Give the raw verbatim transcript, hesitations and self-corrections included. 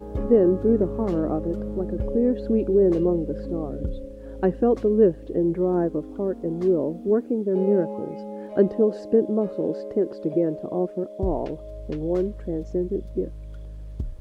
Then, through the horror of it, like a clear, sweet wind among the stars, I felt the lift and drive of heart and will working their miracles until spent muscles tensed again to offer all in one transcendent gift.